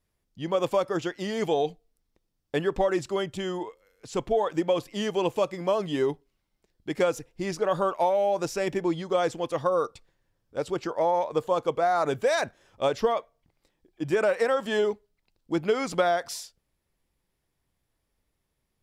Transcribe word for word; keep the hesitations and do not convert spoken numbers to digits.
You motherfuckers are evil, and your party's going to support the most evil of fucking among you because he's going to hurt all the same people you guys want to hurt. That's what you're all the fuck about. And then uh, Trump did an interview with Newsmax,